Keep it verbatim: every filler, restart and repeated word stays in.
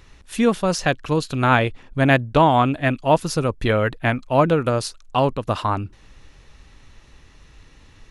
Few of us had closed an eye when at dawn an officer appeared and ordered us out of the Han.